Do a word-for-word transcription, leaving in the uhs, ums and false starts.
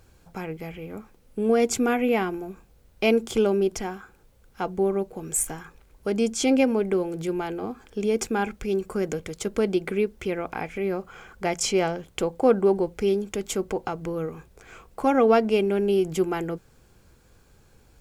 apar gariyo. Ng'wech mar yamo en kilomita aboro kuom saa. Odiechienge modong' jumano, liet mar piny koidho to chopo digri piero ariyo gachiel to koduogo piny to chopo aboro. Koro wageno ni jumano